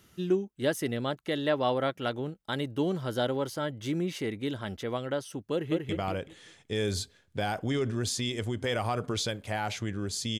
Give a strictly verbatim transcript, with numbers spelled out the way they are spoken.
पिल्लू ह्या सिनेमांत केल्ल्या वावराक लागून आनी दोन हजार वर्सा जिमी शेरगिल हांचे वांगडा super hit about it is that we would receive if we paid one hundred percent cash we'd receive